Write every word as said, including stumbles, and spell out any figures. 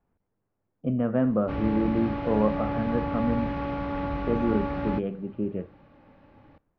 In November, he released over a hundred summons scheduled to be executed.